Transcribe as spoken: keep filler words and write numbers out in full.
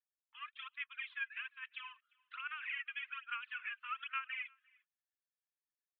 और चौथी position SHO थाना ए डिवीजन राजा एहसानुल्लाह ने